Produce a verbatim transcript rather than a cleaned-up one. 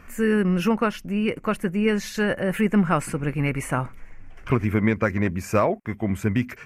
João Costa Dias, a Freedom House sobre a Guiné-Bissau. Relativamente à Guiné-Bissau, que, como Moçambique,